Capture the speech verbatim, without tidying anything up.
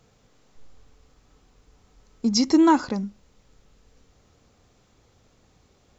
иди ты нахрен